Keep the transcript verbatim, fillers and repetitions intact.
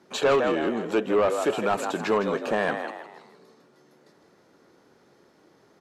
tell you that you are fit enough to join the camp.